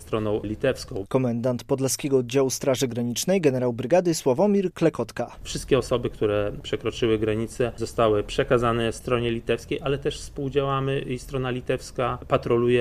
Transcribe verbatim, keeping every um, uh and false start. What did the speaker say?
stroną litewską. Komendant Podlaskiego Oddziału Straży Granicznej, generał brygady Sławomir Klekotka. Wszystkie osoby, które przekroczyły granicę, zostały przekazane stronie litewskiej, ale też współdziałamy i strona litewska patroluje